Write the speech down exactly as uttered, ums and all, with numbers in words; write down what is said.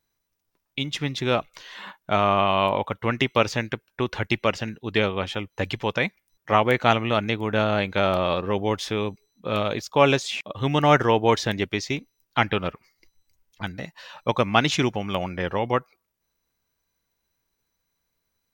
ఇంచుమించుగా ఆహ్, ఒక twenty percent to thirty percent ఉద్యోగావకాశాలు తగ్గిపోతాయి. రాబోయే కాలంలో అన్నీ గూడా ఇంకా రోబోట్స్ ఆహ్, it's called as humanoid robots అని జెప్పేసి అంటున్నారు. అంటే ఒక మనిషి రూపంలో ఉండే రోబోట్